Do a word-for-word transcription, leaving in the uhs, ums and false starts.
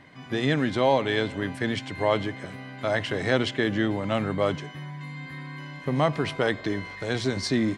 The end result is we finished the project actually ahead of schedule and under budget. From my perspective, the S N C